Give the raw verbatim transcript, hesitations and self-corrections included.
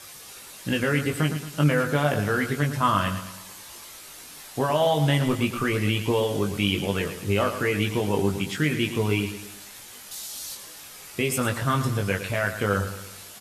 in a very different America at a very different time, where all men would be created equal, would be, well, they, they are created equal, but would be treated equally based on the content of their character,